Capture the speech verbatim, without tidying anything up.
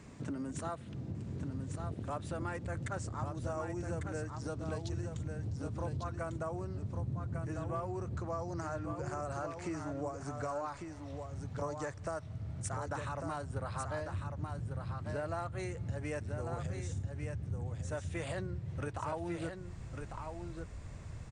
ትንምጻፍ ትንምጻፍ ካብ ሰማይ ጠቀስ አቡዛዊ ዘብለ ዘብለችል ፕሮፓጋንዳውን ህዝባዊ ርክባውን ሃልኪ ዝጋዋህ ፕሮጀክታት ጻዕዳ حرماز ዝረሓቀ ዘላቂ ኣብየት ዘውሕስ ሰፊሕን ርትዓውን ርትዓውን